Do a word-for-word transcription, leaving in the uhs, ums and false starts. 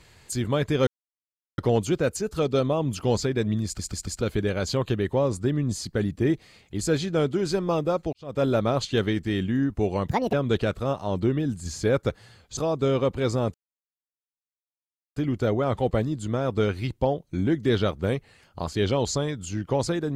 effectivement été reconduite à titre de membre du Conseil d'administration de la Fédération québécoise des municipalités. Il s'agit d'un deuxième mandat pour Chantal Lamarche qui avait été élue pour un premier terme de quatre ans en deux mille dix-sept. Ce sera de représenter l'Outaouais en compagnie du maire de Ripon, Luc Desjardins, en siégeant au sein du Conseil d'administration